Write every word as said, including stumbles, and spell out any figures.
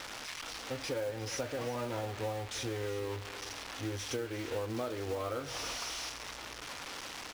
Okay, in the second one I'm going to use dirty or muddy water.